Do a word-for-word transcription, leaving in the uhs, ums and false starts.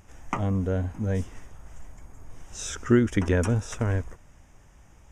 and uh, they screw together. Sorry.